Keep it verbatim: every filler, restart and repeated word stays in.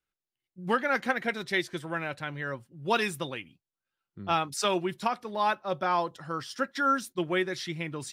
we're going to kind of cut to the chase because we're running out of time here of what is the lady. Hmm. Um, so we've talked a lot about her strictures, the way that she handles